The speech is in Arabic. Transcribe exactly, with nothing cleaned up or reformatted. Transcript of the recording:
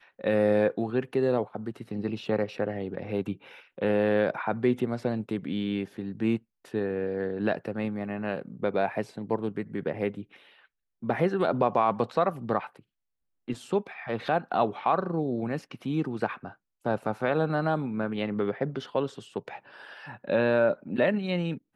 آآ وغير كده لو حبيتِ تنزلي الشارع، الشارع هيبقى هادي. آآ حبيتِ مثلًا تبقي في البيت، آه، لأ تمام، يعني أنا بابقى حاسس إن برضه البيت بيبقى هادي. باحس ب ب باتصرّف براحتي. الصبح خنقة وحَر وناس كتير وزحمة، ف ففعلًا أنا ما يعني ما باحبش خالص الصبح. آآ لإن يعني